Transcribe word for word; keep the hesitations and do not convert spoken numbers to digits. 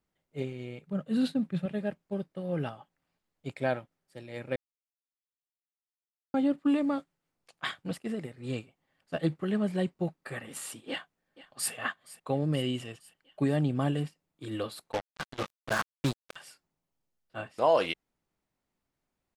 Eh, bueno, eso se empezó a regar por todo lado. Y claro, se le regó. El mayor problema, ah, no es que se le riegue. O sea, el problema es la hipocresía. O sea, ¿cómo me dices? Cuido animales y los compras, ¿sabes? No, y